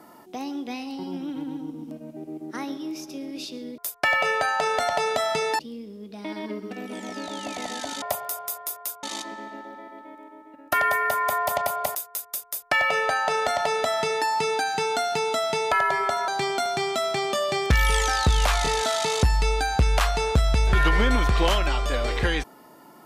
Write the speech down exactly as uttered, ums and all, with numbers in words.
Bang bang, I used to shoot you down. The wind was blowing out there like crazy.